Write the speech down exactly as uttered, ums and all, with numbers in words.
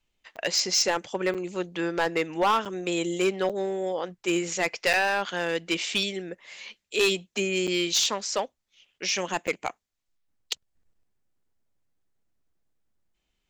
C'est c'est un problème au niveau de ma mémoire, mais les noms des acteurs, euh, des films et des chansons, je me rappelle pas.